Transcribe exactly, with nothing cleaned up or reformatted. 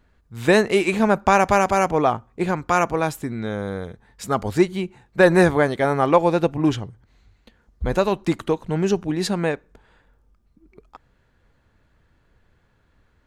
Δεν, είχαμε πάρα πάρα πάρα πολλά. Είχαμε πάρα πολλά στην, ε, στην αποθήκη. Δεν έφευγαν για κανένα λόγο, δεν τα πουλούσαμε. Μετά το TikTok νομίζω πουλήσαμε